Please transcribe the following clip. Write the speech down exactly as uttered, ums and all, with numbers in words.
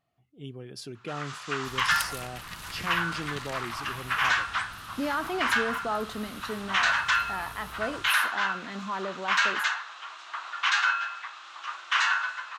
anybody that's sort of going through this uh, change in their bodies that we haven't covered? Yeah, I think it's worthwhile to mention that uh, athletes um, and high-level athletes